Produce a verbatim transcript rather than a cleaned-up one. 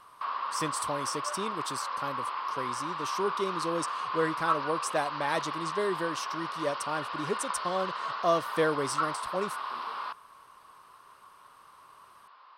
since twenty sixteen, which is kind of crazy. The short game is always where he kind of works that magic, and he's very, very streaky at times, but he hits a ton of fairways. He ranks twenty.